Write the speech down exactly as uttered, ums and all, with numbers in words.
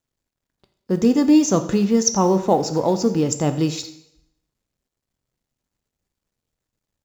A database of previous power faults will also be established.